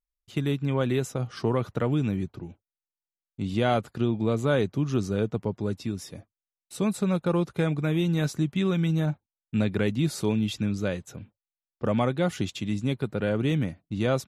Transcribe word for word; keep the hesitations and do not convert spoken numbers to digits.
летнего леса, шорох травы на ветру. Я открыл глаза и тут же за это поплатился. Солнце на короткое мгновение ослепило меня, наградив солнечным зайцем. Проморгавшись через некоторое время, я осмотрел